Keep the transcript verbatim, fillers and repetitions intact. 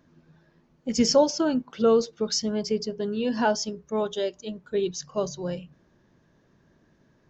It is also in close proximity to the new housing project in Cribbs Causeway.